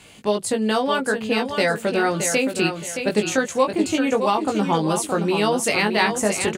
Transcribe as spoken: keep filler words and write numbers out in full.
to no longer camp there for their own safety, but the church will continue to welcome the homeless for meals and access to